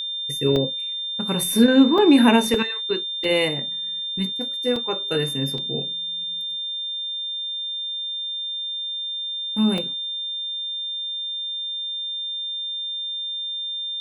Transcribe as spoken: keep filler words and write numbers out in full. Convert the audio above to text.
ですよ。だからすごい見晴らしが良くって、めちゃくちゃ良かったですね、そこ。はい。